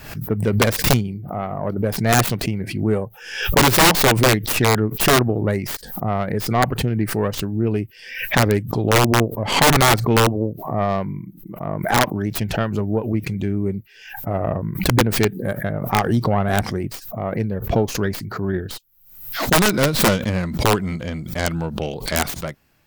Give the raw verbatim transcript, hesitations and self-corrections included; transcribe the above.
the, the best team uh, or the best national team, if you will. But it's also very charitable, charitable laced. Uh, it's an opportunity for us to really have a global, a harmonized global um, um, outreach in terms of what we can do and um, to benefit uh, our equine athletes uh, in their post-racing careers. Well, that, that's a, an important and admirable aspect